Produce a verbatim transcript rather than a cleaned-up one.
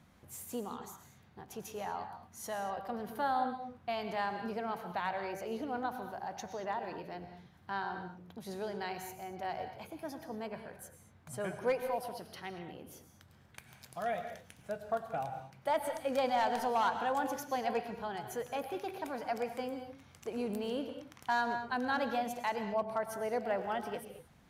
It's C MOS, not T T L. So it comes in foam, and um, you can run off of batteries. You can run off of a triple A battery even, um, which is really nice. And uh, it, I think it goes up to a megahertz. So okay. Great for all sorts of timing needs. All right, so that's Parts Pal. That's, yeah, no, there's a lot, but I want to explain every component. So I think it covers everything that you need. Um, I'm not against adding more parts later, but I wanted to get